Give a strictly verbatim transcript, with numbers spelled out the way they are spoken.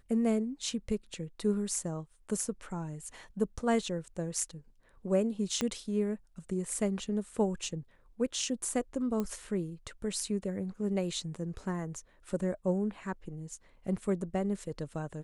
And then she pictured to herself the surprise, the pleasure of Thurston, when he should hear of the ascension of fortune, which should set them both free to pursue their inclinations and plans for their own happiness and for the benefit of others.